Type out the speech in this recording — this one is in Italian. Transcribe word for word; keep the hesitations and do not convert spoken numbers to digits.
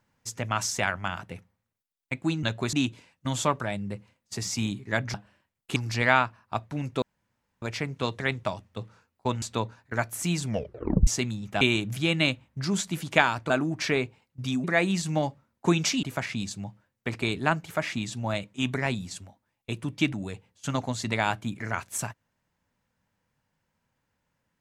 queste masse armate. E quindi così non sorprende se si raggiungerà che giungerà appunto millenovecentotrentotto con questo razzismo semita che viene giustificato alla luce di un ebraismo coincide con fascismo, perché l'antifascismo è ebraismo e tutti e due sono considerati razza.